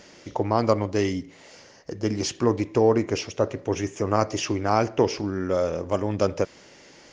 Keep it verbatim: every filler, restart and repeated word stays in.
si comandano dei, degli esploditori che sono stati posizionati su in alto sul uh, vallone d'Anterville.